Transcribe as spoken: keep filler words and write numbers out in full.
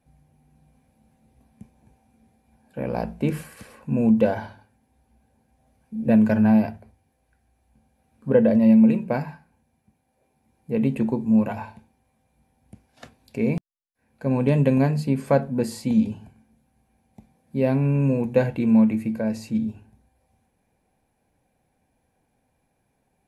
relatif mudah. Dan karena keberadaannya yang melimpah, jadi cukup murah. Oke. Kemudian dengan sifat besi yang mudah dimodifikasi.